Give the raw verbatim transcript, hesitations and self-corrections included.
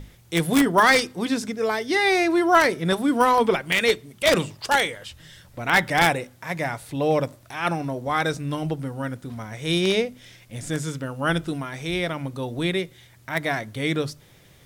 if we right, we just get to like, yay, we right. And if we wrong, be like, man, it Gators was trash. But I got it. I got Florida. I don't know why this number been running through my head. And since it's been running through my head, I'm going to go with it. I got Gators